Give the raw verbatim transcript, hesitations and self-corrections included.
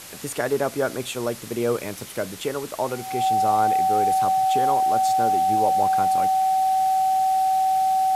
If this guy did help you out, make sure to like the video and subscribe to the channel with all notifications on. It really does help the channel. It lets us know that you want more content like